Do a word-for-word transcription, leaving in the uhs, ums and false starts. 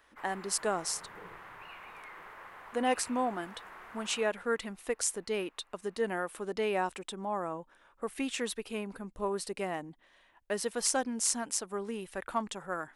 and disgust. The next moment, when she had heard him fix the date of the dinner for the day after tomorrow, her features became composed again, as if a sudden sense of relief had come to her.